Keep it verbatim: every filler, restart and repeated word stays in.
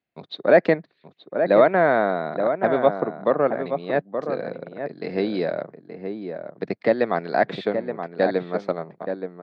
ولكن لو ولكن لو أنا حابب أخرج برّه أنا حابب أخرج الأنميات برّه الأنميات اللي هي اللي هي بتتكلم عن الأكشن بتتكلم عن وبتتكلم الأكشن مثلًا وبتتكلم